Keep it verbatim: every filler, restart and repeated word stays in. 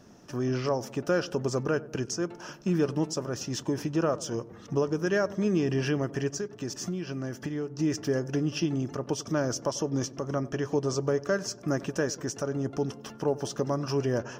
выезжал в Китай, чтобы забрать прицеп и вернуться в Российскую Федерацию. Благодаря отмене режима перецепки, сниженная в период действия ограничений пропускная способность погранперехода Забайкальск, на китайской стороне пункт пропуска Манчжурия